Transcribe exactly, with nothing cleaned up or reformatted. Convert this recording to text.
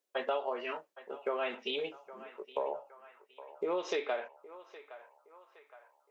Comentar o Rojão, jogar em time, futebol. E você, cara? E você, cara?